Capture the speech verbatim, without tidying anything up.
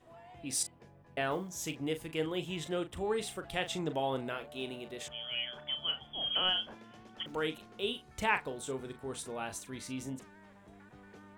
He's down significantly. He's notorious for catching the ball and not gaining additional. Break eight tackles over the course of the last three seasons.